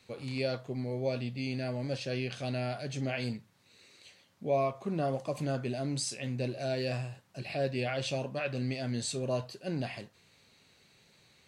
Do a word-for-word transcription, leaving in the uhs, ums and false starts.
وإياكم ووالدينا ومشايخنا أجمعين. وكنا وقفنا بالأمس عند الآية الحادية عشر بعد المئة من سورة النحل.